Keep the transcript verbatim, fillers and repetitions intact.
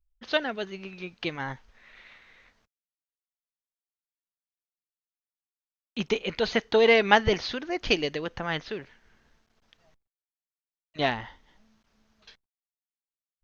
personas, pues, ¿qué, qué- qué más? Y te, entonces tú eres más del sur de Chile, ¿te gusta más el sur? Ya.